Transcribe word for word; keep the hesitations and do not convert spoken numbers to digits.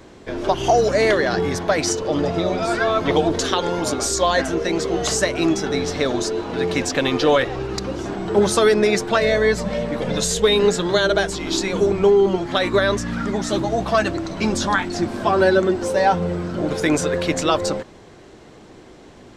The whole area is based on the hills. You've got all tunnels and slides and things all set into these hills that the kids can enjoy. Also in these play areas, you've got the swings and roundabouts, so you see all normal playgrounds. You've also got all kind of interactive fun elements there, all the things that the kids love to play.